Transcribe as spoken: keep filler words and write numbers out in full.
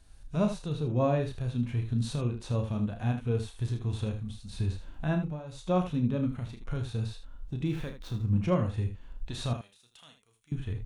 Thus does a wise peasantry console itself under adverse physical circumstances, and by a startling democratic process, the defects of the majority decides the type of beauty.